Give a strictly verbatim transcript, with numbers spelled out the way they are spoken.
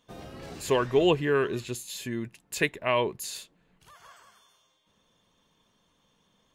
So our goal here is just to take out